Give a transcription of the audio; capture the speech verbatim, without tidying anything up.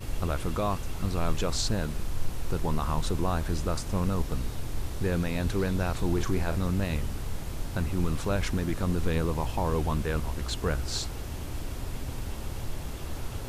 And I forgot, as I have just said, that when the house of life is thus thrown open, there may enter in that for which we have no name, and human flesh may become the veil of a horror one dare not express.